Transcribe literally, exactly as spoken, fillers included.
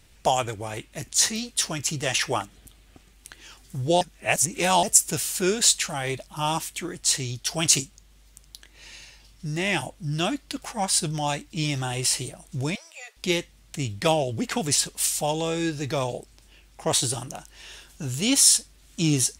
by the way, a T twenty dash one. What that's the L, that's the first trade after a T twenty. Now note the cross of my E M As here. When you get the gold, we call this follow the gold, crosses under, this is